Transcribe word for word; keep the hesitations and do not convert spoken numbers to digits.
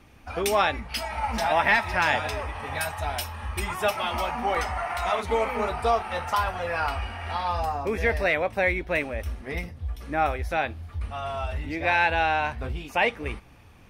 Who won? Oh, halftime. Halftime. He's up by one point. I was going for the dunk and time went out. Oh, Who's man. your player? What player are you playing with? Me? No, your son. Uh, you got, got uh, Cycly.